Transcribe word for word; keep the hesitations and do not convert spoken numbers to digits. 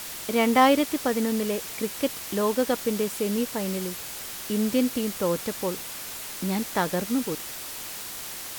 രണ്ടായിരത്തി പതിനൊന്നിലെ ക്രിക്കറ്റ് ലോകകപ്പിന്റെ സെമി ഫൈനലിൽ ഇന്ത്യൻ ടീം തോറ്റപ്പോൾ ഞാൻ തകർന്നുപോയി.